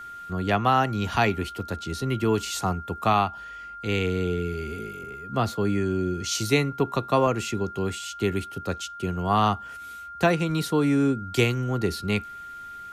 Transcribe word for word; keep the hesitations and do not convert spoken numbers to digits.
山に入る人たちですね、漁師さんとか、えー、まあそういう自然と関わる仕事をしている人たちっていうのは、大変にそういう弦をですね、